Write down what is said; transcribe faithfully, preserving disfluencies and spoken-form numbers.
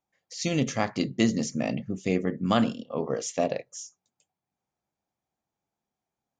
soon attracted businessmen who favored money over aesthetics.